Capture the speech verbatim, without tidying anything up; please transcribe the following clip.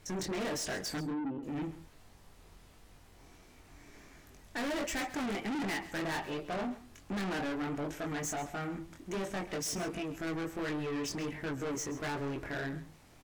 some tomato starts from being eaten. I read a trek on the internet for that April. My mother rumbled from my cell phone. The effect of smoking for over forty years made her voice a gravelly purr.